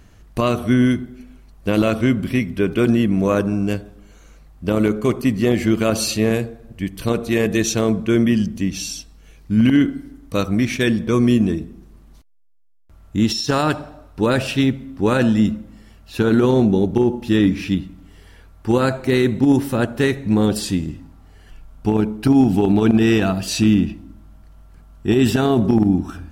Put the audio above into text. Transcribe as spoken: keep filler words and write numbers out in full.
paru dans la rubrique de Denis Moine, dans le quotidien jurassien du trente et un décembre deux mille dix, lu par Michel Dominé. Issat poachi poali, selon mon beau piégi, poake bouffatek mansi, pour tous vos monnaies assis, et Zambour,